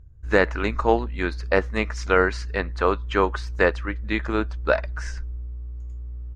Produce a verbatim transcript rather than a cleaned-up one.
that Lincoln used ethnic slurs and told jokes that ridiculed blacks.